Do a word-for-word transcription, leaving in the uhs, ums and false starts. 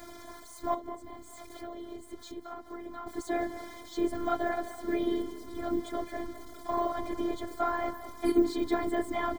Small business. Kelly is the chief operating officer. She's a mother of three young children, all under the age of five, and she joins us now.